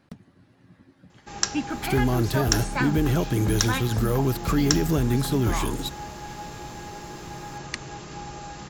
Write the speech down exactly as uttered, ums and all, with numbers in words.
In Montana, we've been helping businesses grow with creative lending solutions.